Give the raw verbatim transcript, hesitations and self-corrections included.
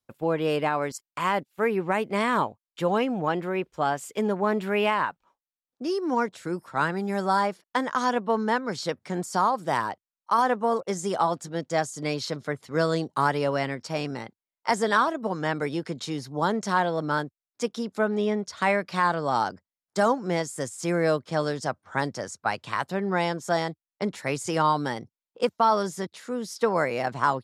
forty-eight hours ad-free right now. Join Wondery Plus in the Wondery app. Need more true crime in your life? An Audible membership can solve that. Audible is the ultimate destination for thrilling audio entertainment. As an Audible member, you could choose one title a month to keep from the entire catalog. Don't miss The Serial Killer's Apprentice by Katherine Ramsland and Tracy Ullman. It follows the true story of how